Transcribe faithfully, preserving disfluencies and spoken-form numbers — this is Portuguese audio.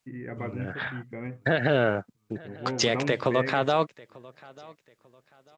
E a bagunça fica, né? Vou Tinha dar que ter um colocado algo.